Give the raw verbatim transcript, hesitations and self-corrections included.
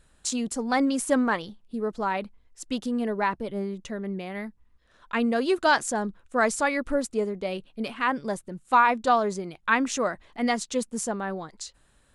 to you to lend me some money," he replied, speaking in a rapid and determined manner. "I know you've got some, for I saw your purse the other day, and it hadn't less than five dollars in it, I'm sure, and that's just the sum I want."